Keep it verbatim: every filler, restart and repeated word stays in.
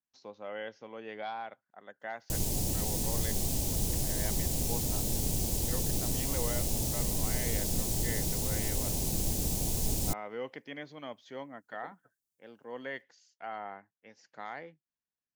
¿sabes? Solo llegar a la casa con un nuevo Rolex que me vea mi esposa. Creo que también le voy a comprar uno a ella. Creo que le voy a llevar uno. Ah, veo que tienes una opción acá, el Rolex ah, Sky.